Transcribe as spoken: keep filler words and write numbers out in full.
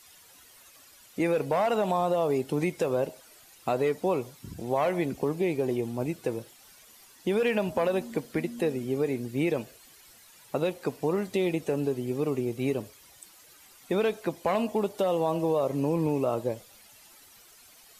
இவர் பாரத மாதாவை துதித்தவர், அதேபோல் வாழ்வின் கொள்கைகளையும் மதித்தவர். இவரிடம் பலருக்கு பிடித்தது இவரின் வீரம், அதற்கு பொருள் தேடி தந்தது இவருடைய தீரம். இவருக்கு பணம் கொடுத்தால் வாங்குவார் நூல் நூலாக,